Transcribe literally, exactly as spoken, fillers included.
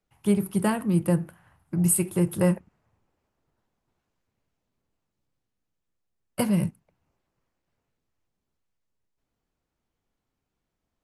Gelip gider miydin bisikletle? Evet.